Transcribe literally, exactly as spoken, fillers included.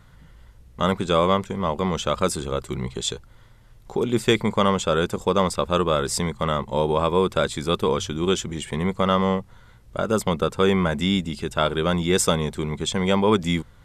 منم که جوابم تو این موقع مشخصه چقدر طول میکشه. کلی فکر میکنم و شرایط خودم و سفر رو بررسی میکنم، آب و هوا و تجهیزات و آش و دوغش رو پیش بینی میکنم و بعد از مدت‌های مدیدی که تقریباً یه ثانیه طول میکشه میگم بابا دیو